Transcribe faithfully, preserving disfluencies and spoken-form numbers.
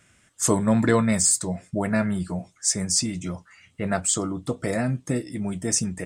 Fue un hombre honesto, buen amigo, sencillo, en absoluto pedante y muy desinteresado.